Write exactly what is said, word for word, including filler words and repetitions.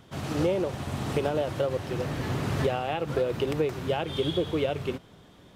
ಇನ್ನೇನು ಫಿನಾಲೆ ಹತ್ರ ಬರ್ತಿದೆ. ಯಾರು ಗೆಲ್ಲಬೇಕು, ಯಾರು ಗೆಲ್ಲಬೇಕು, ಯಾರು ಗೆಲ್